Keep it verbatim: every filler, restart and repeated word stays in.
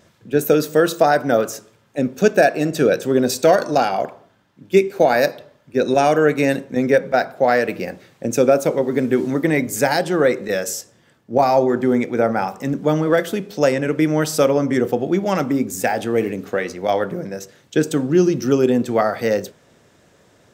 just those first five notes, and put that into it. So we're going to start loud, get quiet, get louder again, and then get back quiet again. And so that's what we're going to do. And we're going to exaggerate this while we're doing it with our mouth. And when we're actually playing, it'll be more subtle and beautiful, but we want to be exaggerated and crazy while we're doing this, just to really drill it into our heads.